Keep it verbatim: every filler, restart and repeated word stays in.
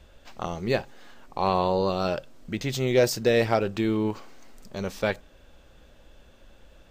um, yeah, I'll uh, be teaching you guys today how to do an effect